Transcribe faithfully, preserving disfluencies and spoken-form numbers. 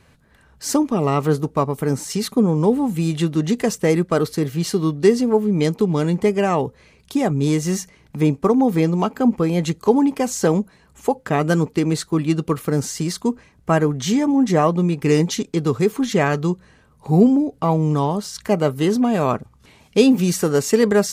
São palavras do Papa Francisco no novo vídeo do Dicastério para o Serviço do Desenvolvimento Humano Integral, que há meses vem promovendo uma campanha de comunicação focada no tema escolhido por Francisco para o Dia Mundial do Migrante e do Refugiado, rumo a um nós cada vez maior. Em vista da celebração